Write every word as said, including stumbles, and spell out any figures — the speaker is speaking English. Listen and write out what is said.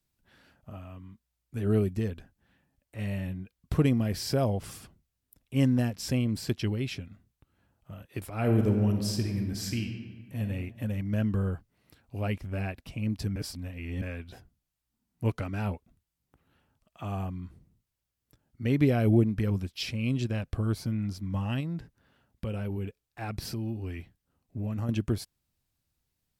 Um, they really did. And putting myself in that same situation, uh, if I were the one sitting in the seat and a and a member like that came to me and said, look, I'm out. Um, maybe I wouldn't be able to change that person's mind, but I would absolutely one hundred percent